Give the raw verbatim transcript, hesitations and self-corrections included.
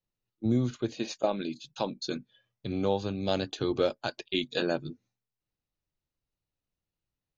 He moved with his family to Thompson in northern Manitoba at age eleven.